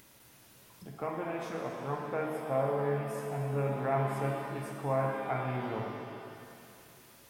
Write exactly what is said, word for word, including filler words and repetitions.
The combination of trumpets, violins and the drum set is quite unusual.